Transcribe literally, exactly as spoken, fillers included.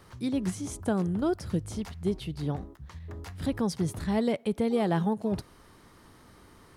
Il existe un autre type d'étudiant. Fréquence Mistral est allée à la rencontre